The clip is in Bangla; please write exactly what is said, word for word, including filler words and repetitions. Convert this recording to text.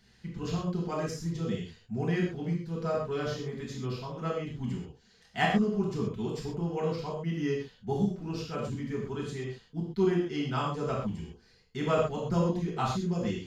প্রশান্ত পালের সৃজনে মনের পবিত্রতার প্রয়াসে মেতেছিল সংগ্রামীর পুজো। এখনো পর্যন্ত ছোট বড় সব মিলিয়ে বহু পুরস্কার ঝুলিতে ভরেছে উত্তরের এই নামজাদা পুজো। এবার পদ্মাবতীর আশীর্বাদে